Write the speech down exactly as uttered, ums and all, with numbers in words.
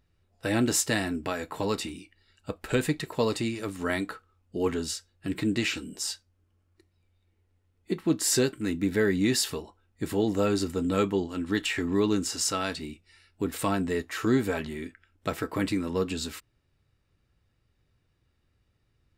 They understand by equality a perfect equality of rank, orders, and conditions. It would certainly be very useful if all those of the noble and rich who rule in society would find their true value by frequenting the lodges of